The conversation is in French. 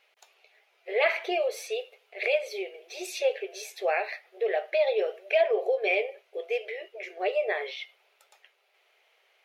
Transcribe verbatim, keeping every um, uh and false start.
L'archéosite résume dix siècles d'histoire de la période gallo-romaine au début du Moyen Âge.